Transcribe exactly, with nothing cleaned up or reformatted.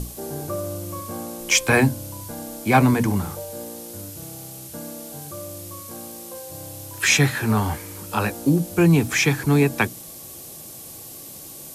Čte Jan Meduna. Všechno, ale úplně všechno je tak